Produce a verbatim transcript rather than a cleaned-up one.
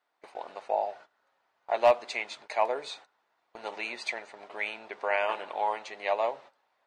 in the fall. I love the change in colors, when the leaves turn from green to brown and orange and yellow,